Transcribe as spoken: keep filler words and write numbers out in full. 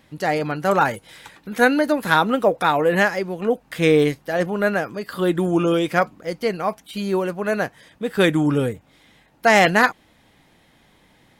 ใจมันเท่าไหร่ฉันไม่ต้องถามเรื่องเก่าๆเลยนะฮะไอ้พวกลูกเคอะไรพวกนั้นอ่ะไม่เคยดูเลยครับ Agent of ชิลด์ อะไรพวกนั้นอ่ะไม่เคยดูเลยแต่นะ